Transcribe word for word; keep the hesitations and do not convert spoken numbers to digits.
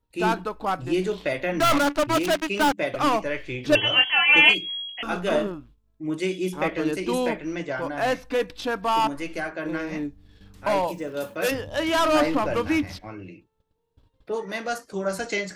कि ये जो पैटर्न है ये किंग पैटर्न की तरह ट्रीट होगा, क्योंकि अगर मुझे इस पैटर्न से इस पैटर्न में जाना है तो मुझे क्या करना है, आई की जगह पर फाइव करना है ओनली। तो मैं बस थोड़ा सा चेंज